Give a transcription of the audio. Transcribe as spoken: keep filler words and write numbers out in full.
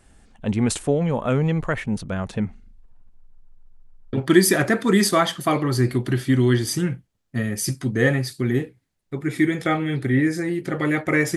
and you must form your own impressions about him. Então, por isso, até por isso eu acho que eu falo para você que eu prefiro hoje, sim, é, se puder, né, escolher, eu prefiro entrar numa empresa e trabalhar para essa